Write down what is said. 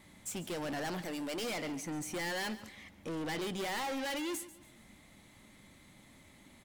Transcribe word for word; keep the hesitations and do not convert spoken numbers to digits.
Así que bueno, damos la bienvenida a la licenciada eh, Valeria Álvarez.